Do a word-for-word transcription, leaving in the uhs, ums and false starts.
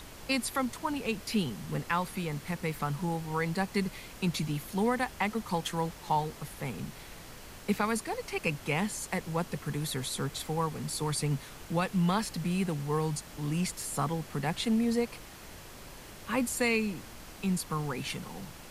It's from twenty eighteen, when Alfie and Pepe Fanjul were inducted into the Florida Agricultural Hall of Fame. If I was going to take a guess at what the producers searched for when sourcing what must be the world's least subtle production music, I'd say inspirational.